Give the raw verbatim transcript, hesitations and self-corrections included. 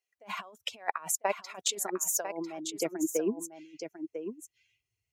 The healthcare aspect the healthcare touches on so many different things. So many different things.